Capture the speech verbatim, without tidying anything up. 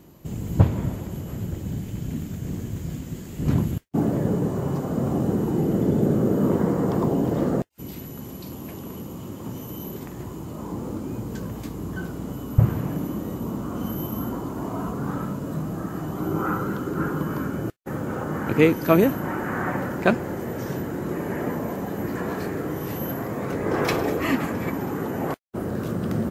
Okay, come here. Come.